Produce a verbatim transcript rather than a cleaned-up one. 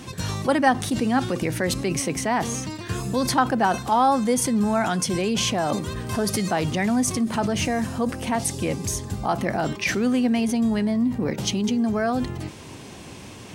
What about keeping up with your first big success? We'll talk about all this and more on today's show, hosted by journalist and publisher Hope Katz Gibbs, author of Truly Amazing Women Who Are Changing the World